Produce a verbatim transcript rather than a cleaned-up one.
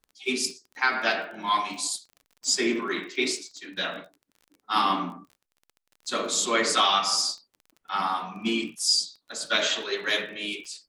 taste, have that umami savory taste to them. Um, so soy sauce, um, meats, especially red meat,